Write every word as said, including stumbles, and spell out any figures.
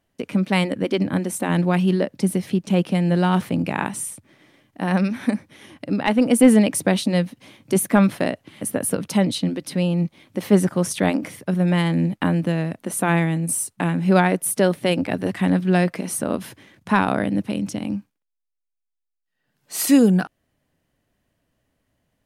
It complained that they didn't understand why he looked as if he'd taken the laughing gas. Um, I think this is an expression of discomfort. It's that sort of tension between the physical strength of the men and the, the sirens, um, who I would still think are the kind of locus of power in the painting. Soon,